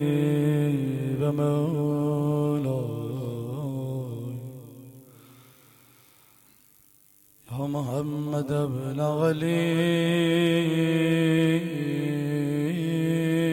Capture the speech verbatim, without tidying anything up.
و مولای یا محمد ابن علی